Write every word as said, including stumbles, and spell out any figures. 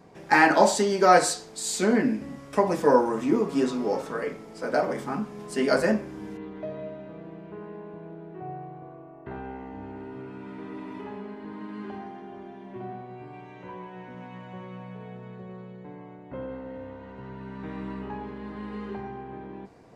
And I'll see you guys soon, probably for a review of Gears of War three. So that'll be fun. See you guys then.